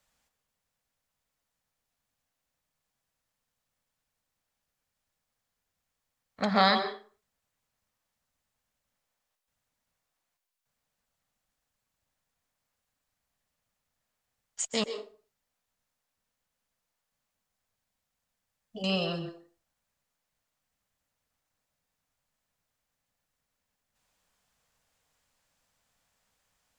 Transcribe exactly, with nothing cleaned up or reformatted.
Aham. Sim. Sim.